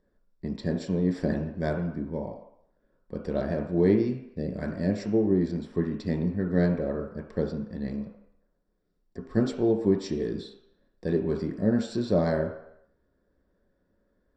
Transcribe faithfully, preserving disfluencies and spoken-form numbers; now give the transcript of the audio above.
intentionally offend Madame Duval, but that I have weighty and unanswerable reasons for detaining her granddaughter at present in England, the principal of which is, that it was the earnest desire